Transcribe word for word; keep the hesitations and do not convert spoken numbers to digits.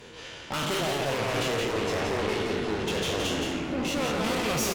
Anche la